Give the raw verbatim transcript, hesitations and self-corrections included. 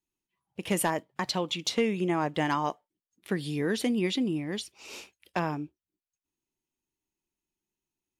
because I, I told you too, you know, I've done all for years and years and years. Um,